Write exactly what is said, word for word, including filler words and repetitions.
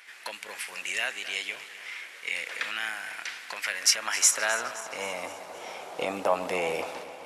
con profundidad, diría yo, eh, una conferencia magistral eh, en donde